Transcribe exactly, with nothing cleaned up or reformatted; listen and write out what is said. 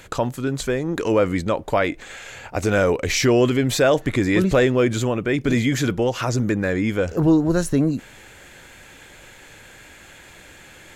confidence thing, or whether he's not quite, I don't know, assured of himself because he well, is playing where he doesn't want to be. But his use of the ball hasn't been there either. Well, well that's the thing.